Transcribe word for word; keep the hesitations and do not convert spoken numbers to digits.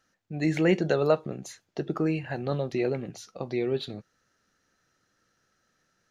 These later developments typically had none of the elements of the original.